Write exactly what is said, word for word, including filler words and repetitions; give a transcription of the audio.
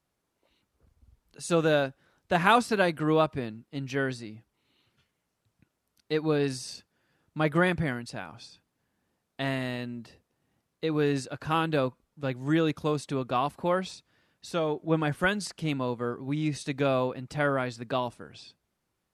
So the the house that I grew up in, in Jersey, it was my grandparents' house. And it was a condo, like really close to a golf course. So when my friends came over, we used to go and terrorize the golfers.